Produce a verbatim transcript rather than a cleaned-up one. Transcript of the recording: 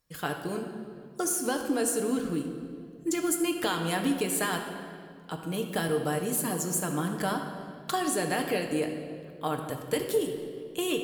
خاتون اس وقت مسرور ہوئی جب اس نے کامیابی کے ساتھ اپنے کاروباری ساز و سامان کا قرض ادا کر دیا اور دفتر کی ایک